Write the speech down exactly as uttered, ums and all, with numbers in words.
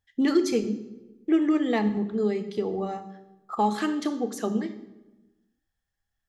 Nữ chính luôn luôn là một người kiểu ờ, khó khăn trong cuộc sống ấy.